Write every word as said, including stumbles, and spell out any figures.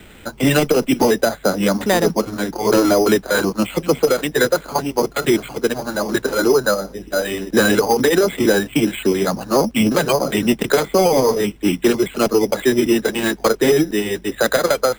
en otro tipo de tasas, digamos, claro. que ponen al cobrar la boleta de luz. Nosotros solamente la tasa más importante que nosotros tenemos en la boleta de la luz es la, la, de, la de los bomberos y la del Cirso, digamos, ¿no? Y bueno, en este caso, este, creo que es una preocupación que tiene también el cuartel de, de sacar la tasa